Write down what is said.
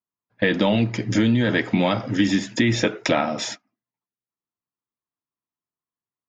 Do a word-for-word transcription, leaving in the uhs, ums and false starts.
est donc venu avec moi visiter cette classe.